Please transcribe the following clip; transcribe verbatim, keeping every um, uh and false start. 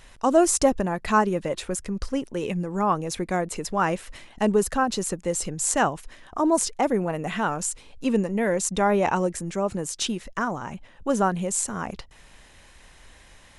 Although Stepan Arkadyevitch was completely in the wrong as regards his wife, and was conscious of this himself, almost everyone in the house, even the nurse, Darya Alexandrovna's chief ally, was on his side.